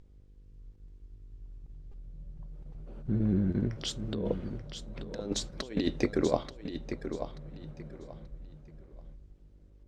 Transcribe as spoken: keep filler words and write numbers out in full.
うーん、ちょっと、ちょっと、一旦ちょっとトイレ行ってくるわ。トイレ行ってくるわ。